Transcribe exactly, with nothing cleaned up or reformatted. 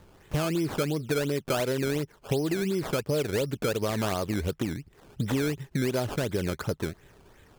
ફાની સમુદ્રને કારણે હોડીની સફર રદ કરવામાં આવી હતી, જે નિરાશાજનક હતું.